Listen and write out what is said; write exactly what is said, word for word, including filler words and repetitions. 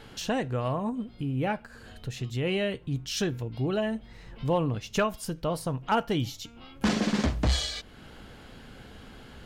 Czego i jak to się dzieje i czy w ogóle wolnościowcy to są ateiści?